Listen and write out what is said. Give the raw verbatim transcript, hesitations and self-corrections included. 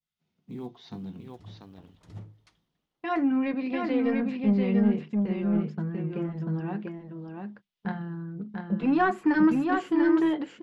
Yok sanırım. Yok sanırım. Yani Nuri Bilge yani Ceylan'ın filmlerini seviyorum sanırım genel olarak. Genel olarak. Ee, dünya sineması dünya düşününce,